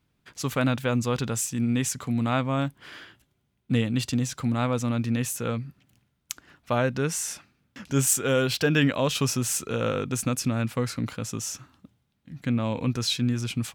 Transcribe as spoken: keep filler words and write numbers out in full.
so verändert werden sollte, dass die nächste Kommunalwahl, nee, nicht die nächste Kommunalwahl, sondern die nächste Wahl des, des äh, Ständigen Ausschusses äh, des Nationalen Volkskongresses, genau, und des chinesischen